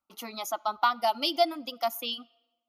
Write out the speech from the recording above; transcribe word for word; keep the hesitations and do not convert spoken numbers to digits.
picture niya sa Pampanga, may ganun din kasing